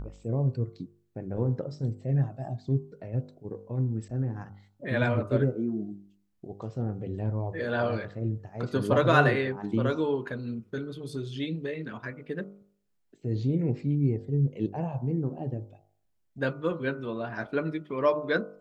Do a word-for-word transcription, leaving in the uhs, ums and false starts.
بس رعب تركي. فاللي هو انت اصلا سامع بقى صوت ايات قرآن، وسامع يا ناس لهوي يا طارق، بتدعي و... وقسما بالله رعب يا والله. لهوي. تخيل انت عايش كنت بتتفرجوا على لوحدك ايه؟ على الليل. بتتفرجوا كان فيلم اسمه سجين باين او حاجه كده. سجين، وفي فيلم الأرعب منه بقى دبة. دبه بجد والله، الافلام دي بتبقى رعب بجد.